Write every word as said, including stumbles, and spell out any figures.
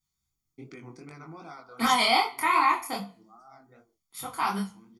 Quem pergunta é minha namorada. Ah, é? Caraca. Chocada.